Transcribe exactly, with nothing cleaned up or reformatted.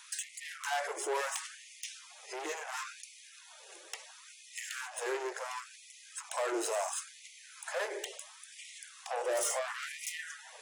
back and forth. You get it up. And there you go. The part is off. Okay? Pull that part.